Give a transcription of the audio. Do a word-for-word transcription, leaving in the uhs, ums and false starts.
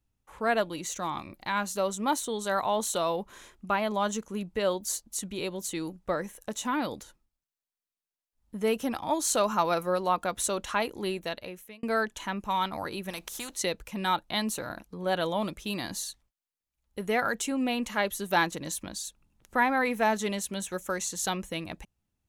incredibly strong, as those muscles are also biologically built to be able to birth a child. They can also, however, lock up so tightly that a finger, tampon, or even a Q-tip cannot enter, let alone a penis. There are two main types of vaginismus. Primary vaginismus refers to something